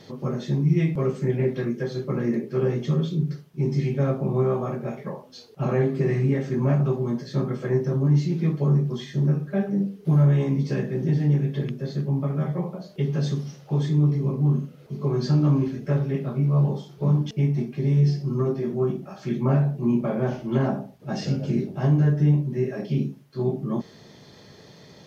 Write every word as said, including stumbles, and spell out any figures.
Corporación D J, por fin entrevistarse con la directora de dicho recinto, identificada como Eva Vargas Rojas, a raíz que debía firmar documentación referente al municipio por disposición del alcalde. Una vez en dicha dependencia y al entrevistarse con Vargas Rojas, esta se ofuscó sin motivo alguno y comenzando a manifestarle a viva voz: Concha, ¿qué te crees? No te voy a firmar ni pagar nada, así que ándate de aquí, tú no.